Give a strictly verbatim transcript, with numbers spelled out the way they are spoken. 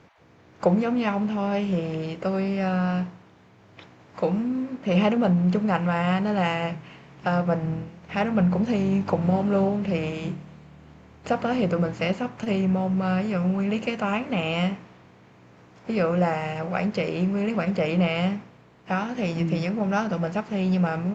Cũng giống như ông thôi, thì tôi, ơ, cũng thì hai đứa mình chung ngành mà, nên là, ờ, mình hai đứa mình cũng thi cùng môn luôn, thì sắp tới thì tụi mình sẽ sắp thi môn, ơ, ví dụ nguyên lý kế toán nè, ví dụ là quản trị, nguyên lý quản trị nè. Đó, thì thì những môn đó tụi mình sắp thi nhưng mà